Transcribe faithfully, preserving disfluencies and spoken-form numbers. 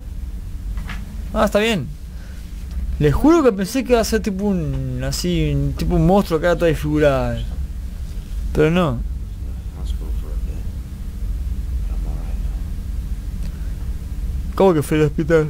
Ah, está bien. Les juro que pensé que iba a ser tipo un... así, un tipo un monstruo que era toda desfigurada. Pero no. ¿Cómo que fue al hospital?